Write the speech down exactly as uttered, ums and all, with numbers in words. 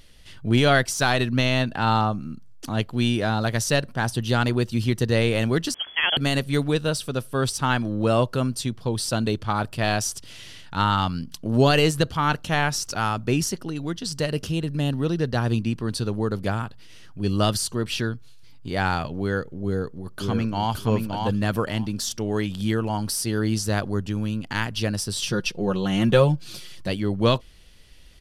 We are excited, man. Um, like we, uh, like I said, Pastor Johnny with you here today, and we're just, man, if you're with us for the first time, welcome to Post Sunday Podcast. Um, what is the podcast? Uh, basically, we're just dedicated, man, really to diving deeper into the Word of God. We love Scripture. Yeah, we're we're we're coming we're off coming of off the never-ending story year-long series that we're doing at Genesis Church Orlando. That you're welcome.